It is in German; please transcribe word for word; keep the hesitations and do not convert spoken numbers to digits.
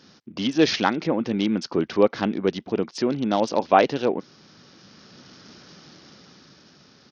Diese schlanke Unternehmenskultur kann über die Produktion hinaus auch weitere